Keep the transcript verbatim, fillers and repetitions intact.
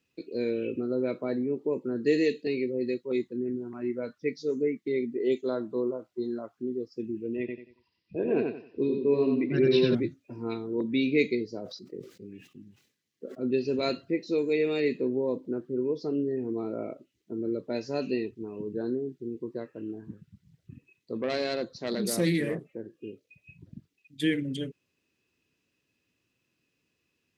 मतलब व्यापारियों को अपना दे देते हैं कि भाई देखो इतने में हमारी बात फिक्स हो गई कि एक, एक लाख दो लाख तीन लाख में जैसे भी बने, है ना। तो, तो हम बी- वो अच्छा। भी हाँ वो बीघे के हिसाब से देते हैं उसमें। तो अब जैसे बात फिक्स हो गई हमारी तो वो अपना फिर वो समझे हमारा मतलब पैसा दें अपना, वो जाने कि उनको क्या करना है। तो बड़ा यार अच्छा लगा सही आपसे है। बात करके। जी मुझे